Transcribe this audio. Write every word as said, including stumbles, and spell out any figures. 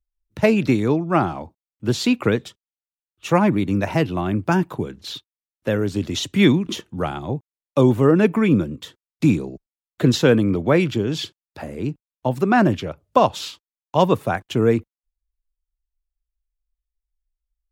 Pay deal row. The secret? Try reading the headline backwards. There is a dispute, row, over an agreement, deal, concerning the wages, pay, of the manager, boss, of a factory,